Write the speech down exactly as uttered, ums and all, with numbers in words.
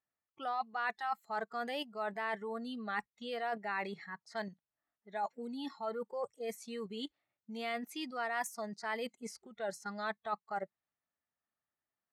क्लबबाट फर्कँदै गर्दा रोनी मात्तिएर गाडी हाँक्छन् र उनीहरूको एसयुभी न्यान्सीद्वारा सञ्चालित स्कुटरसँग टक्कर